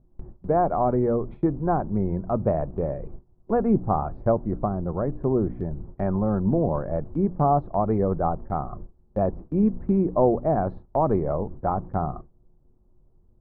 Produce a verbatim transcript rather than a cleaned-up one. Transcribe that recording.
Bad audio should not mean a bad day. Let E P O S help you find the right solution and learn more at E P O S audio dot com. That's E P O S audio dot com.